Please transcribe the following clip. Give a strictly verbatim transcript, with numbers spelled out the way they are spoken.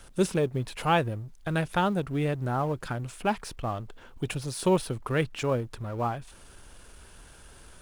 This led me to try them, and I found that we had now a kind of flax plant, which was a source of great joy to my wife.